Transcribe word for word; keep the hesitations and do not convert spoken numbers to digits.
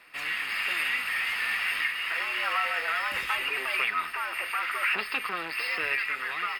Mister Close, uh, to the light.